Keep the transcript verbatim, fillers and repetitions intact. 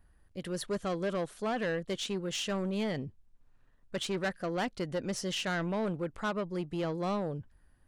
It was with a little flutter that she was shown in, but she recollected that Missus Charmone would probably be alone,